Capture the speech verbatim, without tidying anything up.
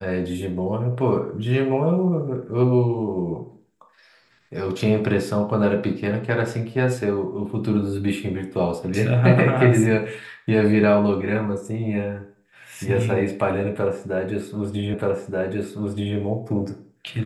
É, Digimon, pô, Digimon eu, eu, eu tinha a impressão quando era pequeno que era assim que ia ser o, o futuro dos bichinhos virtual, sabia? Que eles iam ia virar holograma assim, ia, ia sair Sim, espalhando pela cidade, os, os Digimon pela cidade, os, os Digimon tudo. que